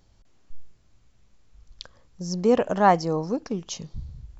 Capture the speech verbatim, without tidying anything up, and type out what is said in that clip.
сбер радио выключи